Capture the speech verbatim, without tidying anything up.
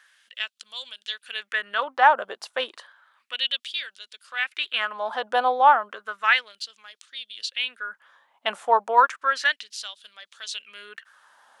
At the moment there could have been no doubt of its fate, but it appeared that the crafty animal had been alarmed at the violence of my previous anger, and forbore to present itself in my present mood.